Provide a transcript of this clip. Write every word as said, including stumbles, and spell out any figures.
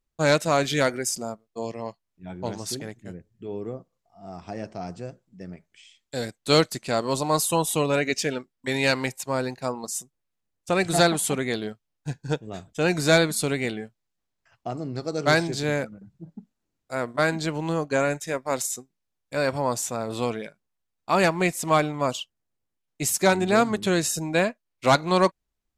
Hayat ağacı Yggdrasil abi. Doğru o. Olması Yggdrasil. gerekiyor. Evet, doğru. Aa, hayat ağacı demekmiş. Evet, dört iki abi. O zaman son sorulara geçelim. Beni yenme ihtimalin kalmasın. Sana güzel bir soru geliyor. Ulan. Sana güzel bir soru geliyor. Anıl ne kadar hırs yapıyor Bence sana. ha, bence bunu garanti yaparsın. Ya da yapamazsın abi, zor ya. Ama yapma ihtimalin var. İskandinav Zor mu? mitolojisinde Ragnarok